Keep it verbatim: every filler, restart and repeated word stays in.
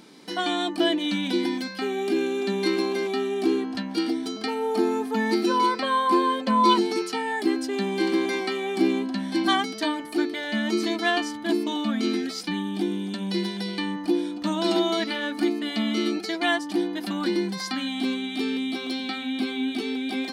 company you keep. Move with your mind on eternity, and don't forget to rest before you sleep. Put everything to rest before you sleep.